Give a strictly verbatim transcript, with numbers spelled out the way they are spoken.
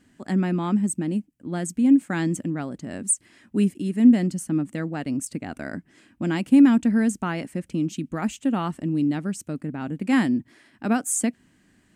and my mom has many lesbian friends and relatives. We've even been to some of their weddings together. When I came out to her as bi at fifteen, she brushed it off and we never spoke about it again. About six